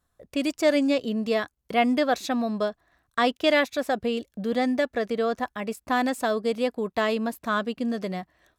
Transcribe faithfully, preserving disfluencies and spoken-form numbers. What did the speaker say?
തിരിച്ചറിഞ്ഞ ഇന്ത്യ രണ്ട് വർഷം മുമ്പ് ഐക്യരാഷ്ട്രസഭയിൽ ദുരന്ത പ്രതിരോധ അടിസ്ഥാന സൗകര്യ കൂട്ടായ്മ സ്ഥാപിക്കുന്നതിന്